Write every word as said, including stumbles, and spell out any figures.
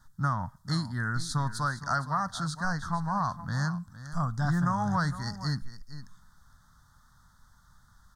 No, no, eight years. Eight so it's like, so I watched like, this I guy watch come, this guy up, come up, man. man. Oh, definitely. You know, like, it, it, it